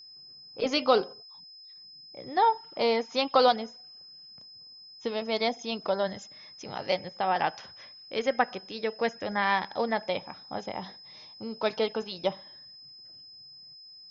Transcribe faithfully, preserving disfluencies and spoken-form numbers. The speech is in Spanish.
Es igual, no, eh, cien colones. Se refiere a cien colones. Sí, más bien, está barato. Ese paquetillo cuesta una, una teja, o sea, cualquier cosilla.